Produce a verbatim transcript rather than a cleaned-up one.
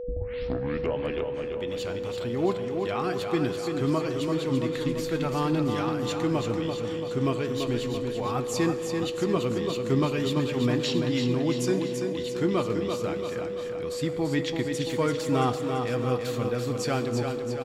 Bin ich ein Patriot? Ja, ich bin es. Kümmere ich mich um die Kriegsveteranen? Ja, ich kümmere mich. Kümmere ich mich um Kroatien? Ich kümmere mich. Kümmere ich mich um Menschen, die in Not sind? Ich kümmere mich, sagt er. Josipovic gibt sich volksnah. Er wird von der Sozialdemokratie